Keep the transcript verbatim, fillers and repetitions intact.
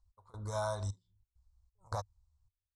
kw'eggaali nga